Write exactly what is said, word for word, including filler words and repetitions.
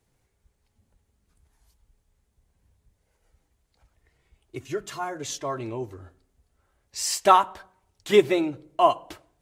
If you're tired of starting over, stop giving up.